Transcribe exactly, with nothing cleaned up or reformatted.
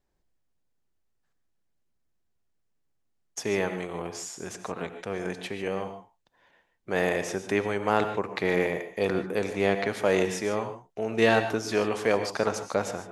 Sí, amigo, es, es correcto. Y de hecho yo me sentí muy mal porque el, el día que falleció, un día antes yo lo fui a buscar a su casa.